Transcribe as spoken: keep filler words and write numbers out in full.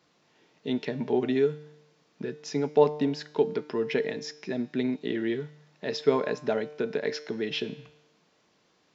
In Cambodia, the Singapore team scoped the project and sampling area, as well as directed the excavation.